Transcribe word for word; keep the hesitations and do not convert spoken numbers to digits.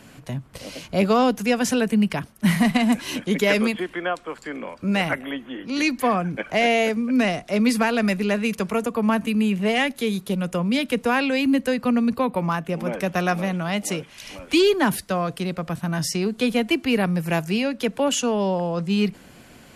Εγώ του διάβασα λατινικά. Και, και έμει... το τσίπ είναι από το φτηνό. Ναι. Αγγλική. Λοιπόν, ε, ναι. εμείς βάλαμε δηλαδή το πρώτο κομμάτι είναι η ιδέα και η καινοτομία και το άλλο είναι το οικονομικό κομμάτι από ό,τι καταλαβαίνω, έτσι. Μάλιστα, μάλιστα. Τι είναι αυτό, κύριε Παπαθανασίου, και γιατί πήραμε βραβείο και πόσο διήρκει